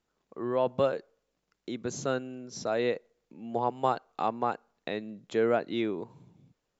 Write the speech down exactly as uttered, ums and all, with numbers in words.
Robert Ibbetson Syed Mohamed Ahmed and Gerard Ee